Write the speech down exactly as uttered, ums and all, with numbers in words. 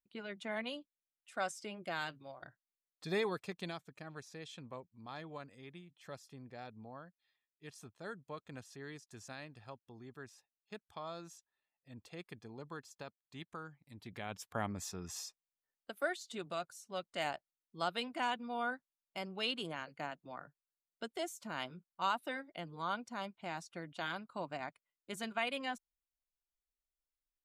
particular journey, trusting God more. Today, we're kicking off a conversation about My one eighty, Trusting God More. It's the third book in a series designed to help believers hit pause and take a deliberate step deeper into God's promises. The first two books looked at loving God more and waiting on God more. But this time, author and longtime pastor John Kovac is inviting us